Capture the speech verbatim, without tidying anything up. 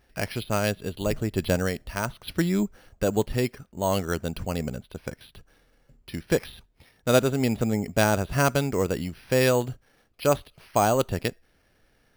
exercise is likely to generate tasks for you that will take longer than twenty minutes to fix. To fix. Now that doesn't mean something bad has happened or that you failed. Just file a ticket.